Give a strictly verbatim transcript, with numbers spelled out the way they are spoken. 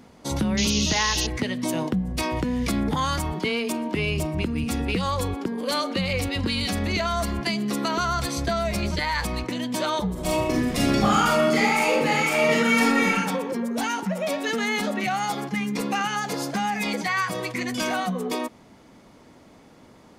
Stories that we could have told. One day, baby, we'll be old. Oh, baby, we'll be old. Think of all the stories that we could have told. One day, baby, we'll be old. Oh, baby, we'll be old. Think of all the stories that we could have told.